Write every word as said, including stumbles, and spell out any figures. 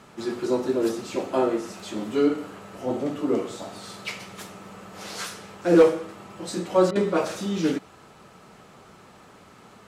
vous est présenté dans les sections un et section deux prendront tout leur sens. Alors, pour cette troisième partie, je vais